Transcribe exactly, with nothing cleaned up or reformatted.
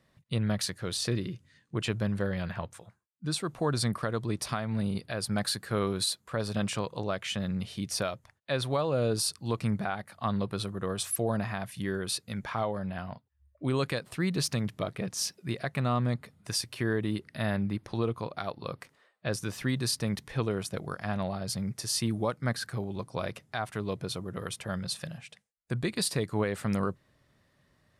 in Mexico City, which have been very unhelpful. This report is incredibly timely as Mexico's presidential election heats up, as well as looking back on López Obrador's four and a half years in power now. We look at three distinct buckets, the economic, the security, and the political outlook, as the three distinct pillars that we're analyzing to see what Mexico will look like after López Obrador's term is finished. The biggest takeaway from the report